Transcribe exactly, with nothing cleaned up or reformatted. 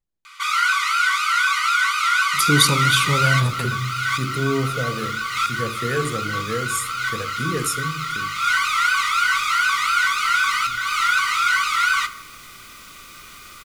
Susan Schwager. E tu, Flávia, tu já fez alguma vez terapia assim?